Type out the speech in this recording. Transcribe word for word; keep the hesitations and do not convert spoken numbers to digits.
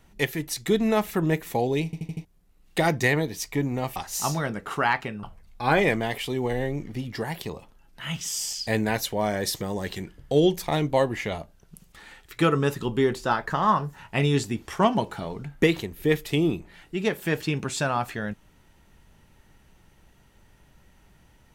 If it's good enough for Mick Foley, God damn it, it's good enough for us. I'm wearing the Kraken. I am actually wearing the Dracula. Nice. And that's why I smell like an old-time barbershop. If you go to mythical beards dot com and use the promo code bacon fifteen, you get fifteen percent off your